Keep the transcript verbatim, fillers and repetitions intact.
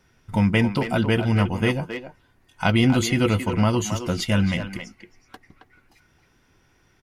El convento alberga una bodega, habiendo sido reformado sustancialmente.